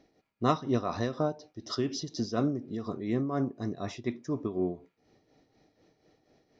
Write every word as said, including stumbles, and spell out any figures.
Nach ihrer Heirat betrieb sie zusammen mit ihrem Ehemann ein Architekturbüro.